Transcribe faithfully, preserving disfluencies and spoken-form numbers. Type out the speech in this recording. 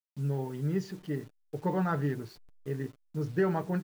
no início que o coronavírus ele nos deu uma